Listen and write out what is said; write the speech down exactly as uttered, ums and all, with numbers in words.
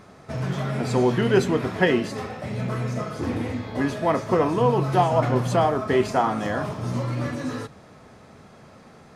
And so we'll do this with the paste. We just want to put a little dollop of solder paste on there.